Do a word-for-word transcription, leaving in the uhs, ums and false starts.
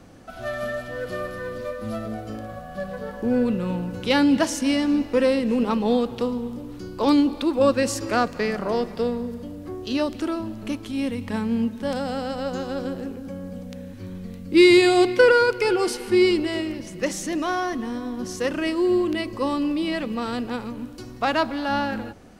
Uno que anda siempre en una moto con tubo de escape roto y otro que quiere cantar y otro que los fines de semana se reúne con mi hermana para hablar